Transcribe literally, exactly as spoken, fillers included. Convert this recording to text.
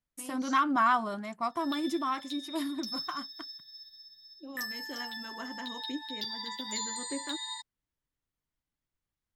Pensando na mala, né? Qual o tamanho de mala que a gente vai levar? Normalmente eu levo meu guarda-roupa inteiro, mas dessa vez eu vou tentar.